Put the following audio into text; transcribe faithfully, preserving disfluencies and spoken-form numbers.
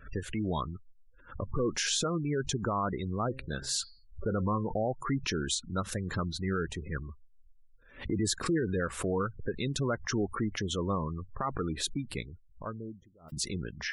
fifty-one, approach so near to God in likeness that among all creatures nothing comes nearer to him. It is clear, therefore, that intellectual creatures alone, properly speaking, are made to God's image.